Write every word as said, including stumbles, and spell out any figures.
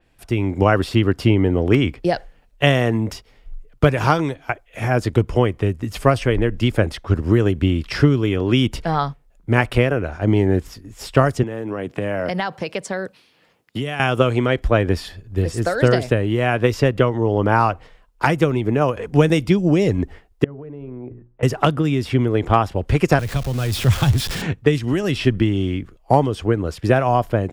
wide receiver team in the league. Yep. And but Hung has a good point that it's frustrating. Their defense could really be truly elite. Uh-huh. Matt Canada. I mean, it's, it starts and ends right there. And now Pickett's hurt. Yeah, although he might play this. This it's Thursday. Thursday. Yeah, they said don't rule him out. I don't even know. When they do win, they're winning as ugly as humanly possible. Pickett's had a couple nice drives. They really should be almost winless because that offense